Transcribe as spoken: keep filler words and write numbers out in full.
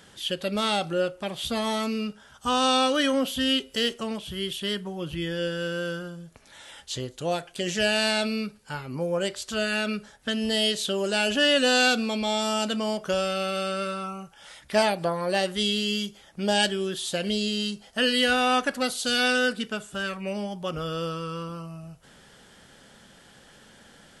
Cette aimable personne, ah oui, on sait et on sait ses beaux yeux. C'est toi que j'aime, amour extrême, venez soulager le moment de mon cœur. Car dans la vie, ma douce amie, il n'y a que toi seul qui peut faire mon bonheur.